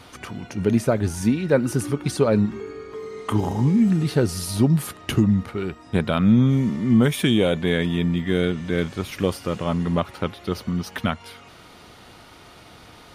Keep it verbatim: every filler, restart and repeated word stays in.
tut. Und wenn ich sage See, dann ist es wirklich so ein grünlicher Sumpftümpel. Ja, dann möchte ja derjenige, der das Schloss da dran gemacht hat, dass man es knackt.